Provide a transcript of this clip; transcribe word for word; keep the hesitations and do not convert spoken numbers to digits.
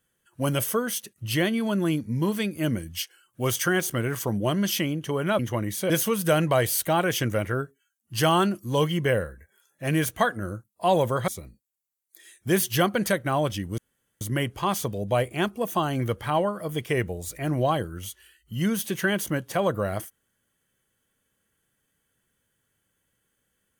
When the first genuinely moving image was transmitted from one machine to another in nineteen twenty-six, this was done by Scottish inventor John Logie Baird and his partner Oliver Hudson. This jump in technology was made possible by amplifying the power of the cables and wires used to transmit telegraph